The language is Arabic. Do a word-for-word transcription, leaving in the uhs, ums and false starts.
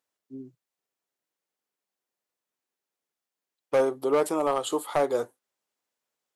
مم. طيب دلوقتي انا لو هشوف حاجة